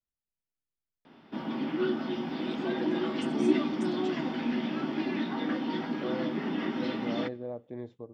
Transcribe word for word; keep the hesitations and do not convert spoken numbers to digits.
في خطة تانية عايز تس- عايز تنجح فيها؟ اه، برضه عايز ألعب تنس برضه.